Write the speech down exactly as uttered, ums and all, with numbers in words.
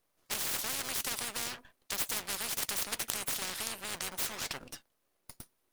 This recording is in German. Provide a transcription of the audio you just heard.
Ich freue mich darüber, dass der Bericht des Mitglieds Larivi dem zustimmt.